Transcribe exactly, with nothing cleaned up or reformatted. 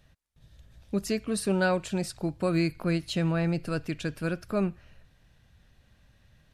U ciklusu Naučni skupovi koji ćemo emitovati četvrtkom